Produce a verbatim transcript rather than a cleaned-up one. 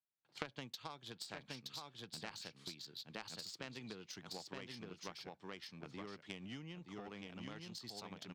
threatening targeted sanctions, targeted and asset freezes, and asset suspending military cooperation with Russia, cooperation with the European Union, calling an emergency summit in